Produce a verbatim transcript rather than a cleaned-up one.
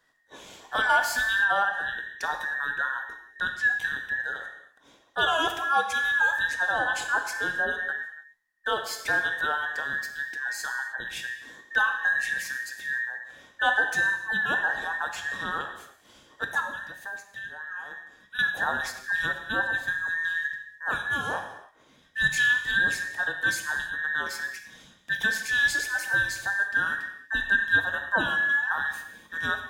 And I see you all talking my dad, but you can't do that. And I have to watch any movies at all, starts to go. Don't stand it there and don't speak to the salvation. Don't lose your sense of humor. Number two, remember how much you love. And that was the first thing I know. You promised me you have everything we need. I know. You two years had a misheading in the message. Because Jesus has raised from the dead and been given a brand new life. And you have